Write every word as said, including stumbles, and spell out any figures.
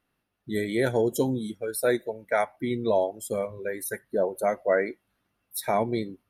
爺爺好鍾意去西貢甲邊朗上里食油炸鬼炒麵